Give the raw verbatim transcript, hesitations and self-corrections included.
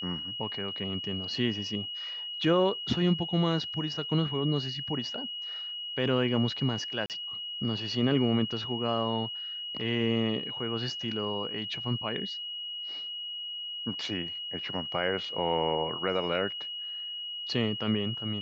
Ujú. Ok, ok, entiendo. Sí, sí, sí. Yo soy un poco más purista con los juegos, no sé si purista, pero digamos que más clásico. No sé si en algún momento has jugado eh, juegos estilo Age of Empires. Sí, Age of Empires o Red Alert. Sí, también, también.